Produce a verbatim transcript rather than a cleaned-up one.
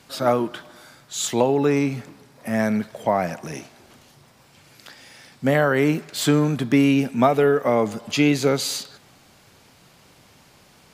out slowly and quietly. Mary, soon to be mother of Jesus,